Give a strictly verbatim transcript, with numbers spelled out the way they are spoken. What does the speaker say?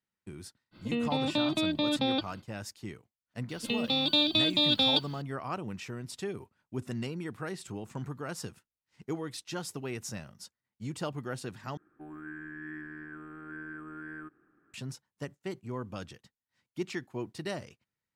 You call the shots on what's in your podcast queue. And guess what? Now you can call them on your auto insurance too with the Name Your Price tool from Progressive. It works just the way it sounds. You tell Progressive how options that fit your budget. Get your quote today